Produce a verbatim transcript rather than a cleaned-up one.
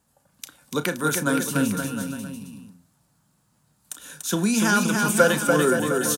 Look at verse nineteen. So we have the prophetic word